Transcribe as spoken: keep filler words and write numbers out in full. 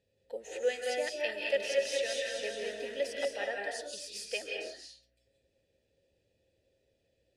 confluencia e intersección de múltiples aparatos y sistemas.